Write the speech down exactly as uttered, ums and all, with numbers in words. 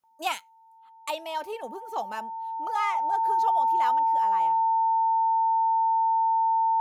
เนี่ยไอเมลที่หนูเพิ่งส่งมาเมื่อเมื่อครึ่งชั่วโมงที่แล้วมันคืออะไรอะ